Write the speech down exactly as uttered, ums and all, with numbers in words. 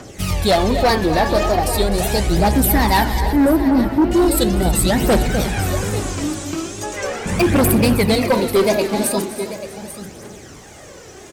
Que aun cuando la corporación esté privatizada, los municipios no se afecten. El presidente del Comité de Recursos